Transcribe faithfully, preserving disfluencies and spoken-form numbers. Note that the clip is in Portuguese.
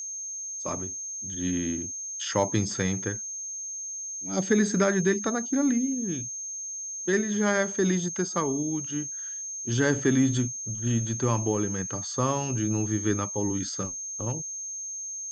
sabe? De shopping center. A felicidade dele tá naquilo ali. Ele já é feliz de ter saúde, já é feliz de, de, de ter uma boa alimentação, de não viver na poluição.